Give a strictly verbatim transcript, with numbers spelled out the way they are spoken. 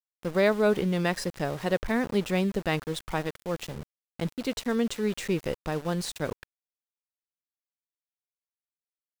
The railroad in New Mexico had apparently drained the banker's private fortune, and he determined to retrieve it by one stroke.